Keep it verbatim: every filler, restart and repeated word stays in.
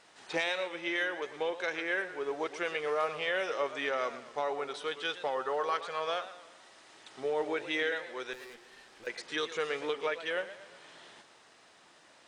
tan over here with mocha here, with the wood trimming around here of the um, power window switches, power door locks and all that. More wood here with a like steel trimming look like here.